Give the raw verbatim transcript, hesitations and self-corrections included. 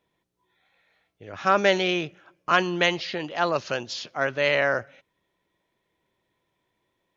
You know, how many unmentioned elephants are there